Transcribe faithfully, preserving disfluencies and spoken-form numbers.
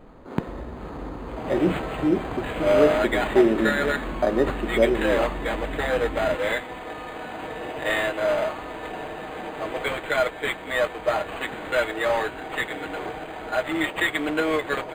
At least keep the seamless vicinity. I missed to get in there. Got my trailer back there. And uh, I'm going to go try to pick me up about six or seven yards of chicken manure. I've used chicken manure for the